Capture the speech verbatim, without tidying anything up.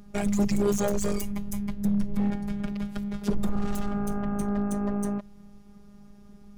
Act with your revolver.